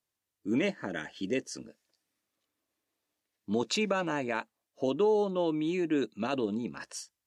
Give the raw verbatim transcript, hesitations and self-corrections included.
梅原秀次。持ち花や歩道の見ゆる窓に待つ。